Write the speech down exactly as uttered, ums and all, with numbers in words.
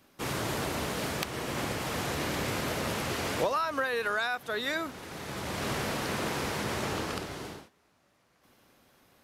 Well, I'm ready to raft, are you?